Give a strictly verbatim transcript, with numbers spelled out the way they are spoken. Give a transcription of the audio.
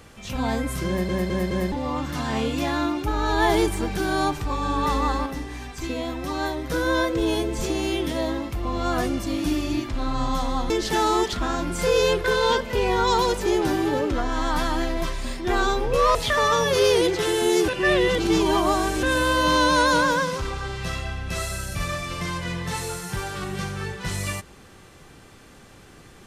穿刺过海洋，来自各方，千万个年轻人欢聚一堂，牵手唱起歌，跳起舞来，让我唱一支日的歌。